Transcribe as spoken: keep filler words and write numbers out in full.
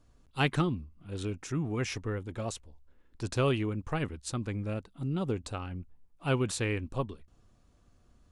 I come, as a true worshipper of the gospel, to tell you in private something that another time I would say in public.